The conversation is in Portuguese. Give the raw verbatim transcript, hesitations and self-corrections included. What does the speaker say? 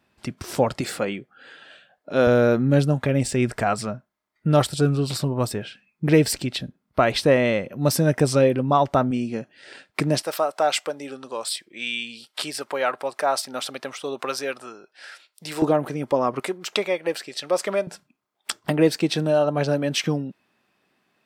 tipo forte e feio, uh, mas não querem sair de casa, nós trazemos a solução para vocês. Graves Kitchen. Pá, isto é uma cena caseira, malta amiga, que nesta fase está a expandir o negócio e quis apoiar o podcast, e nós também temos todo o prazer de divulgar um bocadinho a palavra. O que, o que é que é a Graves Kitchen? Basicamente, a Graves Kitchen é nada mais nada menos que um